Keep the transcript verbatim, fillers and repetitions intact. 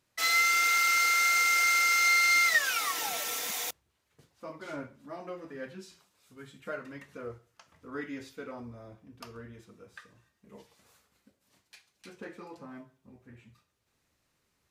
So I'm going to round over the edges. So basically try to make the, the radius fit on the, into the radius of this. So it'll just takes a little time, a little patience.